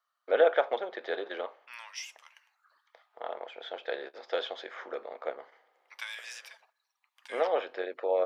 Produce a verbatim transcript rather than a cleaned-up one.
Mais là, à Clairefontaine, où t'étais allé déjà? Non, je suis pas allé. Ah, moi, je me souviens, j'étais allé des installations, c'est fou là-bas quand même. T'avais visité? T'avais Non, j'étais allé pour,